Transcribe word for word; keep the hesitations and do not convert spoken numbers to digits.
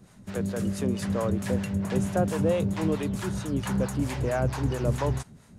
Per tradizioni storiche, è stato ed è uno dei più significativi teatri della boxe